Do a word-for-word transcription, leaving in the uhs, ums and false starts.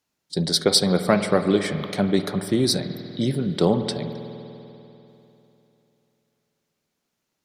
In discussing the French Revolution can be confusing, even daunting.